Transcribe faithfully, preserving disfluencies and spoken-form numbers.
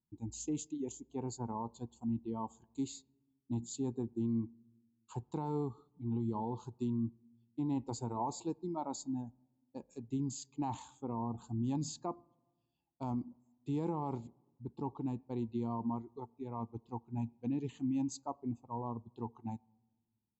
het in ses die eerste keer as 'n raadslid van die D A verkies, net sedertdien getrou en lojaal gedien, en net as 'n raadslid nie, maar as 'n 'n dienskneg vir haar gemeenskap, um, deur haar betrokkenheid by die D A, maar ook deur haar betrokkenheid binne die gemeenskap en veral haar betrokkenheid